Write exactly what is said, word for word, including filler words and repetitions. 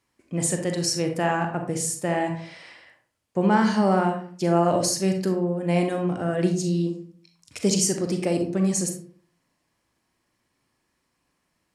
nesete do světa, abyste pomáhala, dělala osvětu nejenom lidí, kteří se potýkají úplně se